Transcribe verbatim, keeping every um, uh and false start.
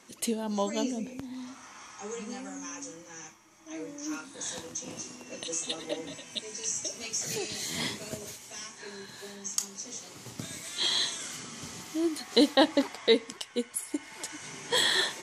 Te va ahogando. I would have never imagined that I would have this sort of change at this level. It just makes me go back and win this competition. Ya, qué, qué,